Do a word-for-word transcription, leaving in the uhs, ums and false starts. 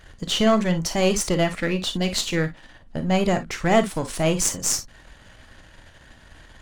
The children tasted after each mixture, but made up dreadful faces.